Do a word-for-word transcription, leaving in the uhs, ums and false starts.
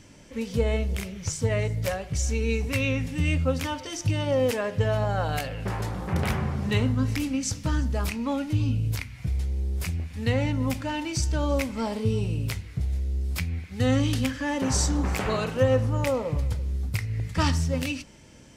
Πηγαίνει σε ταξίδι δίχως ναύτες και ραντάρ. Ναι, μ' αφήνεις πάντα μόνη. Ναι, μου κάνεις το βαρύ. Ναι, για χάρη σου χορεύω κάθε νύχτα.